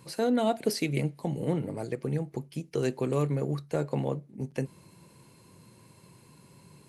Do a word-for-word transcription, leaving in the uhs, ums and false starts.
O sea, no, pero sí bien común, nomás le ponía un poquito de color, me gusta como intentar